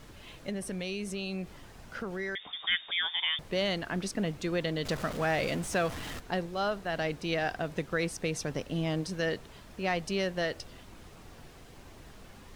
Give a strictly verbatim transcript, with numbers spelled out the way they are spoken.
in this amazing career been, I'm just going to do it in a different way. And so I love that idea of the gray space or the and, that the idea that